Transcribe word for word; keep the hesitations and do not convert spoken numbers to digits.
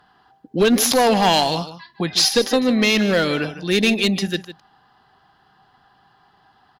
Winslow Hall, which sits on the main road leading into the